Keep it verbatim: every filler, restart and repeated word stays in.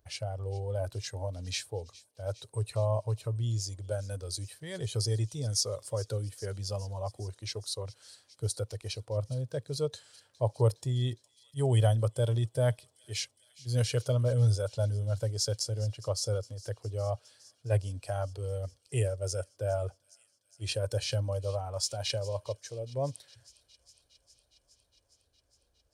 vásárló lehet, hogy soha nem is fog. Tehát, hogyha, hogyha bízik benned az ügyfél, és azért itt ilyen fajta ügyfélbizalom alakul ki sokszor köztetek és a partnereitek között, akkor ti jó irányba terelitek, és bizonyos értelemben önzetlenül, mert egész egyszerűen csak azt szeretnétek, hogy a leginkább élvezettel viseltessen majd a választásával kapcsolatban.